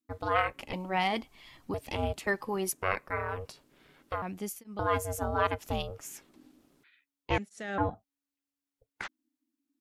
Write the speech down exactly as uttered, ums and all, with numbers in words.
black and red with a turquoise background. Um, this symbolizes a lot of things. And so